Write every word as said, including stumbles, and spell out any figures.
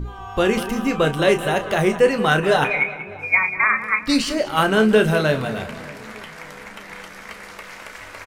परिस्थिती बदलायचा काहीतरी मार्ग आहे. अतिशय आनंद झालाय मला.